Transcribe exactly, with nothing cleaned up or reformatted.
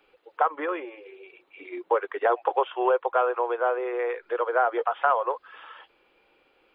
un cambio y, y bueno, que ya un poco su época de novedad de, de novedad había pasado, ¿no?